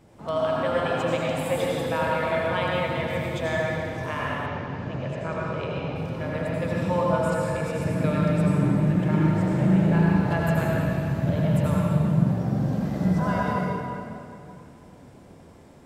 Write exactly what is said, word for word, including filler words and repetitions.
ability to make decisions about your airplane and your future. Um, I think it's probably, you know, there's, there's a whole host of spaces that go into some the drivers, and I think that, that's what really hits home.